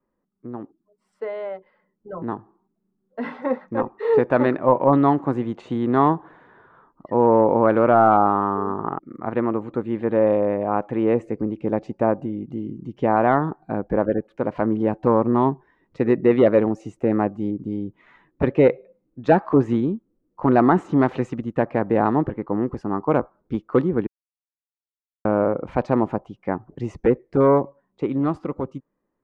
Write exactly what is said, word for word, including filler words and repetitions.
Non. Se no. No. No, certamen o o non così vicino, o o allora avremmo dovuto vivere a Trieste, quindi che è la città di di di Chiara, ehm, per avere tutta la famiglia attorno. Cioè de devi avere un sistema di di perché già così, con la massima flessibilità che abbiamo, perché comunque sono ancora piccoli, voglio ehm, facciamo fatica rispetto cioè il nostro quoti